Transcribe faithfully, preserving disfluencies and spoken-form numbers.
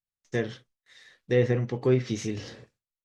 ser, debe ser un poco difícil.